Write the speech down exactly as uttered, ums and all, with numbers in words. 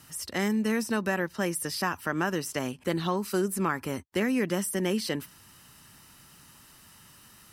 And there's no better place to shop for Mother's Day than Whole Foods Market. They're your destination